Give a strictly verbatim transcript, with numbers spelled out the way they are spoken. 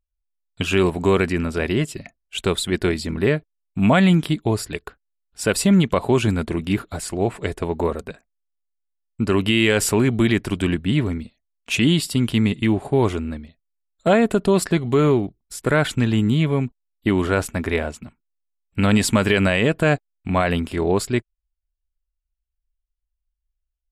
Жил в городе Назарете, что в Святой Земле, маленький ослик, совсем не похожий на других ослов этого города. Другие ослы были трудолюбивыми, чистенькими и ухоженными, а этот ослик был страшно ленивым и ужасно грязным. Но, несмотря на это, маленький ослик